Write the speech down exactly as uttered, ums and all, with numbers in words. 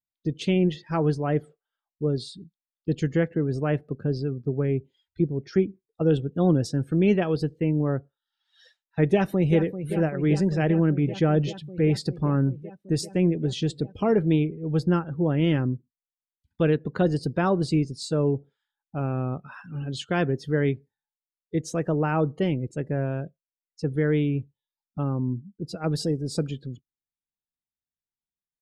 to change how his life was, the trajectory of his life, because of the way people treat others with illness. And for me, that was a thing where I definitely hit definitely, it for that reason, because I didn't want to be judged based upon this thing that was just a part of me. It was not who I am, but it, because it's a bowel disease, it's so, uh, I don't know how to describe it. It's very, it's like a loud thing. It's like a, it's a very, um, it's obviously the subject of